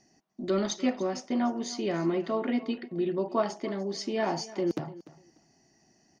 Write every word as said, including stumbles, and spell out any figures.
Donostiako Aste Nagusia amaitu aurretik Bilboko Aste Nagusia hasten da.